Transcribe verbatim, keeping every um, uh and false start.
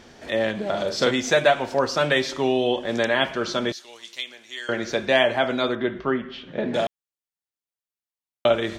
And uh, so he said that before Sunday school, and then after Sunday school, he came in here and he said, "Dad, have another good preach." And uh, buddy,